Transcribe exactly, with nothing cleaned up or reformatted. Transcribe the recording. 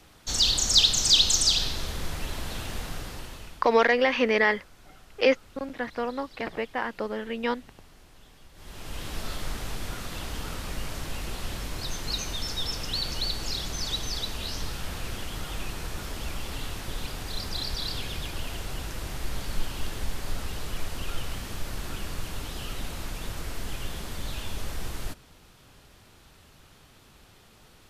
Como regla general, es un trastorno que afecta a todo el riñón.